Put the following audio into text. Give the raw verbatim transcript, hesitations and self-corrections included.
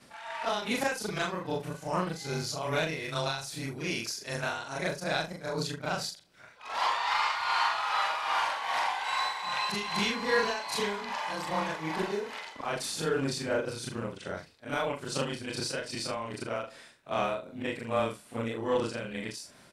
Um, you've had some memorable performances already in the last few weeks, and uh, I gotta tell you, I think that was your best. Do, do you hear that tune as one that we could do? I'd certainly see that as a Supernova track. And that one, for some reason, it's a sexy song. It's about uh, making love when the world is ending. It's